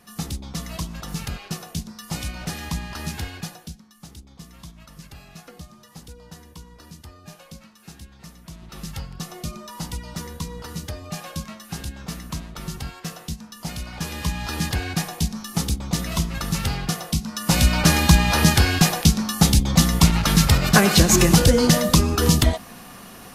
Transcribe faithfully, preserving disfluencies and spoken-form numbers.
I just can't think